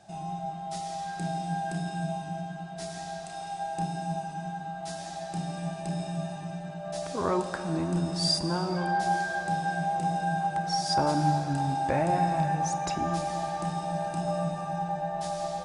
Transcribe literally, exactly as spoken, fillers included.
Broken in the snow, the sun bears teeth.